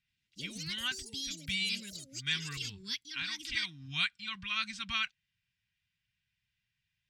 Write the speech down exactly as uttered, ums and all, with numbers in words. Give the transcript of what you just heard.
You want to be memorable. I don't care what your blog is about.